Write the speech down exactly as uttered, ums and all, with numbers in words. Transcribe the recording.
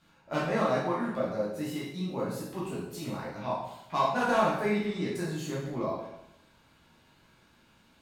呃，没有来过日本的这些英国人是不准进来的哈。好，那当然菲律宾也正式宣布了。